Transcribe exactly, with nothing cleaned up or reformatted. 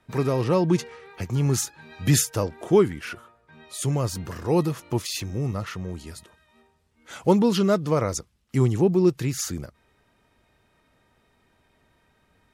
продолжал быть одним из бестолковейших сумасбродов по всему нашему уезду. Он был женат два раза, и у него было три сына.